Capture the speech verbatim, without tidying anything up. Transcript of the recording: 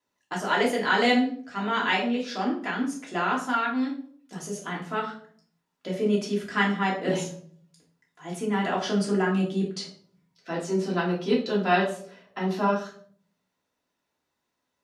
Also alles in allem kann man eigentlich schon ganz klar sagen, dass es einfach definitiv kein Hype Ne. ist, weil es ihn halt auch schon so lange gibt. Weil's ihn so lange gibt und weil's einfach